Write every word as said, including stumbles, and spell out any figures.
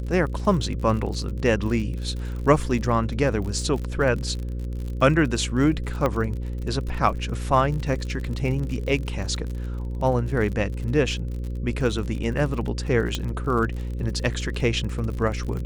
They are clumsy bundles of dead leaves, roughly drawn together with silk threads. Under this rude covering is a pouch of fine texture containing the egg casket, all in very bad condition, because of the inevitable tears incurred in its extrication from the brushwood.